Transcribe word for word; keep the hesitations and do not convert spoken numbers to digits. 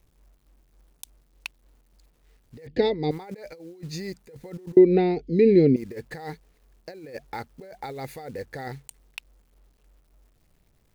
Ɖeka mama ɖe ewo dzi teƒeɖoɖo na milioni ɖeka ele akpe alafa ɖeka.